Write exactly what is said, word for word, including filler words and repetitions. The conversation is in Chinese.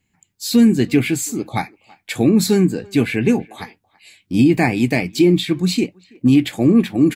孙子就是四块，重孙子就是六块，一代一代坚持不懈，你重重